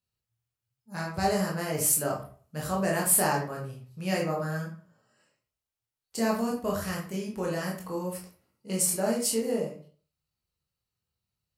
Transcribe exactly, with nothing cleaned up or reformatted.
اول همه اسلام. میخوام برم سلمانی. میای با من؟ جواد با خنده‌ای بلند گفت اصلاح چه؟